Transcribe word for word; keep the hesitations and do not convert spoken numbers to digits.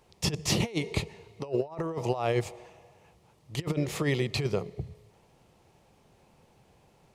to take the water of life given freely to them.